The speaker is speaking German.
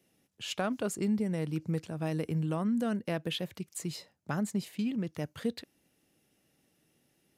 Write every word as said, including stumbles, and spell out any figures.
stammt aus Indien, er lebt mittlerweile in London, er beschäftigt sich wahnsinnig viel mit der Brit